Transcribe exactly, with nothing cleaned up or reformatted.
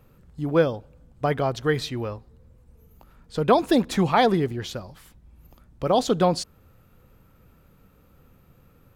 You will. By God's grace, you will. So don't think too highly of yourself, but also don't